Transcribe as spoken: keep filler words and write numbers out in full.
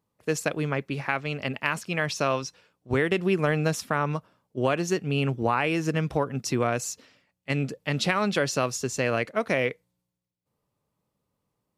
this that we might be having and asking ourselves, where did we learn this from? What does it mean? Why is it important to us? And and challenge ourselves to say, like, okay,